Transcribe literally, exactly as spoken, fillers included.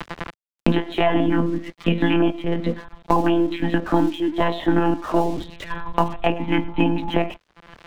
Value is limited owing to the computational cost of existing tech.